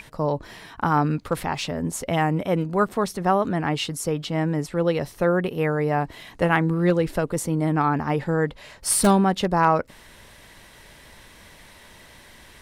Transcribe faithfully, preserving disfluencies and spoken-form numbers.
Um, professions. And, and workforce development, I should say, Jim, is really a third area that I'm really focusing in on. I heard so much about